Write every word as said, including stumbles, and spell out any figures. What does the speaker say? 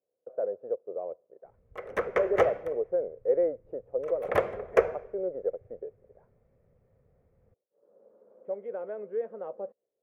다는 지적도 나왔습니다. 설계를 마친 곳은 엘에이치 전관아파트 박준우 기자가 취재했습니다. 경기 남양주의 한 아파트